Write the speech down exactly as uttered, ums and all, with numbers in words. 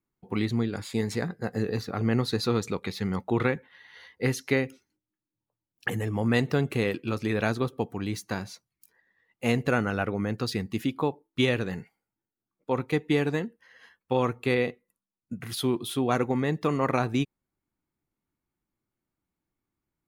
populismo y la ciencia, es, al menos eso es lo que se me ocurre, es que en el momento en que los liderazgos populistas entran al argumento científico, pierden. ¿Por qué pierden? Porque su, su argumento no radica